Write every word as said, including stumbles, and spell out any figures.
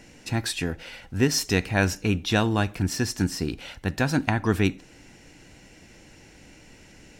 texture. This stick has a gel-like consistency that doesn't aggravate